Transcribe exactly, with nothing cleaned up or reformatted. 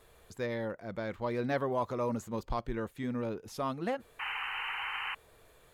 there about Why You'll Never Walk Alone is the most popular funeral song. Let